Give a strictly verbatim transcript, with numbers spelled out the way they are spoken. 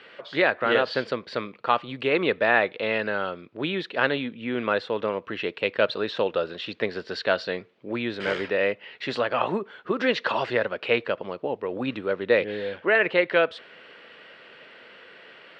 Yeah, ground yes. ups and some, some coffee. You gave me a bag, and um, we use. I know you you and Marisol don't appreciate K cups. At least Sol doesn't. She thinks it's disgusting. We use them every day. She's like, oh, who who drinks coffee out of a K cup? I'm like, whoa, bro, we do every day. Yeah, yeah. Ran out of K cups.